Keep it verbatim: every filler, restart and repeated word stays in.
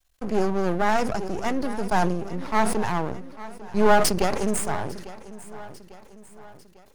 automobile will arrive at the end of the valley in half an hour. You are to get inside.